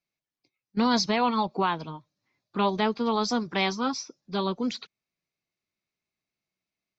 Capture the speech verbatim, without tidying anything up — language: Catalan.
No es veu en el quadre, però el deute de les empreses de la construcció